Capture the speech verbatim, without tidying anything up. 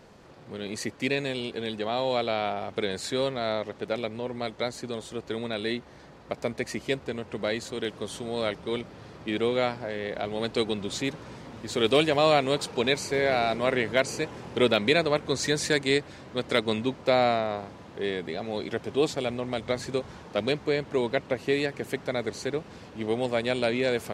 Bueno, insistir en el, en el llamado a la prevención, a respetar las normas del tránsito. Nosotros tenemos una ley bastante exigente en nuestro país sobre el consumo de alcohol y drogas eh, al momento de conducir, y sobre todo el llamado a no exponerse, a no arriesgarse, pero también a tomar conciencia que nuestra conducta, eh, digamos, irrespetuosa de las normas del tránsito también pueden provocar tragedias que afectan a terceros y podemos dañar la vida de familias.